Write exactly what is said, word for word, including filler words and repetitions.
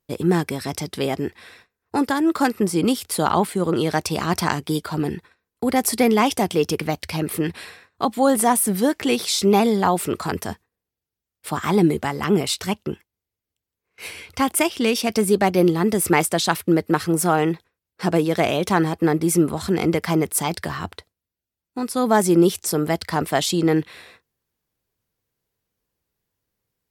immer gerettet werden. Und dann konnten sie nicht zur Aufführung ihrer Theater-A G kommen oder zu den Leichtathletik-Wettkämpfen, obwohl Sass wirklich schnell laufen konnte. Vor allem über lange Strecken. Tatsächlich hätte sie bei den Landesmeisterschaften mitmachen sollen, aber ihre Eltern hatten an diesem Wochenende keine Zeit gehabt. Und so war sie nicht zum Wettkampf erschienen.